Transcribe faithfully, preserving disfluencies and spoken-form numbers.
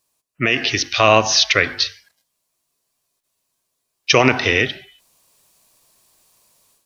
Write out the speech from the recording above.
make his paths straight. John appeared,